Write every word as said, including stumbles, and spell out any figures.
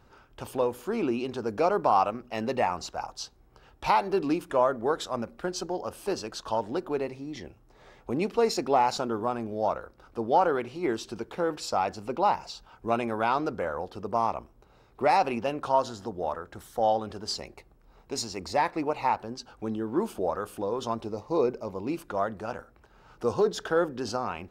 to flow freely into the gutter bottom and the downspouts. Patented LeafGuard works on the principle of physics called liquid adhesion. When you place a glass under running water, the water adheres to the curved sides of the glass, running around the barrel to the bottom. Gravity then causes the water to fall into the sink. This is exactly what happens when your roof water flows onto the hood of a LeafGuard gutter. The hood's curved design